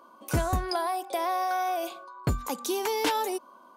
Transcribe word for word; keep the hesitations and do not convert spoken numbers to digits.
Come like that, I give it all to you.